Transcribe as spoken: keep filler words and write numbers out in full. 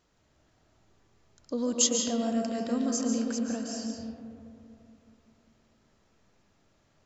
Лучшие товары для дома с алиэкспресс.